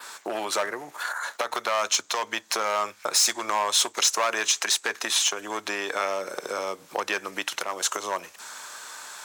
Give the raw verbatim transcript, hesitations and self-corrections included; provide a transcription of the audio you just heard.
u Zagrebu. Tako da će to biti uh, sigurno super stvar jer će trideset pet tisuća ljudi uh, uh, odjednom biti u tramvajskoj zoni.